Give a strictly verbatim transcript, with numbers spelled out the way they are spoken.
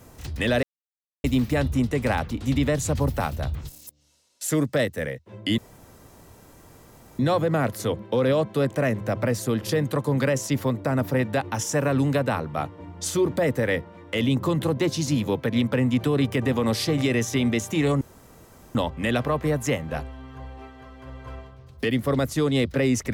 nella rete di impianti integrati di diversa portata. Surpetere, il nove marzo, ore otto e trenta, presso il Centro Congressi Fontana Fredda a Serralunga d'Alba. Surpetere è l'incontro decisivo per gli imprenditori che devono scegliere se investire o no nella propria azienda. Per informazioni e preiscrizioni